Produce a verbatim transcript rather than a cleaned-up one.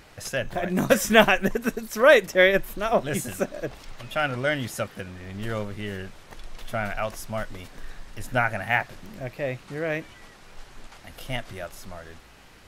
I said what? No, it's not. That's right, Terry. It's not what Listen, you said. I'm trying to learn you something, and you're over here trying to outsmart me. It's not going to happen. Okay, you're right. I can't be outsmarted.